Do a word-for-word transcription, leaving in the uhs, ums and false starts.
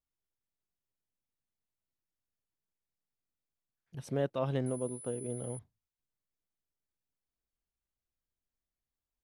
سمعت أهل النوبة دول طيبين أوي.